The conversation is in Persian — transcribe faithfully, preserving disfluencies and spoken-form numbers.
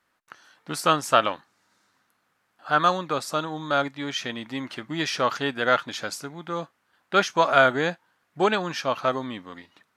دوستان سلام. هممون داستان اون مردی رو شنیدیم که روی شاخه درخت نشسته بود و داشت با اره بن اون شاخه رو میبرید.